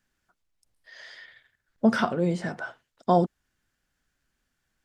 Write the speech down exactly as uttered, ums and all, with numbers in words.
我考虑一下吧。哦，